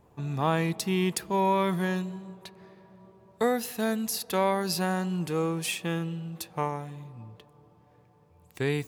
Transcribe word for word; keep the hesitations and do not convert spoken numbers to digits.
Mighty torrent, earth and stars and ocean tide, faith